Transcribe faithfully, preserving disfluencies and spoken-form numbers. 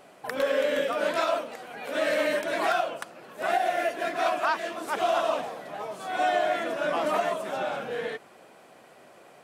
Feed the goat! Feed the goat! Feed the goat and it will score! Feed the goat!